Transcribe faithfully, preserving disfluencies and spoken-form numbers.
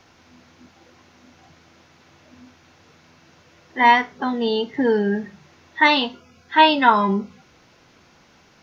และตรงนี้คือให้ให้ norm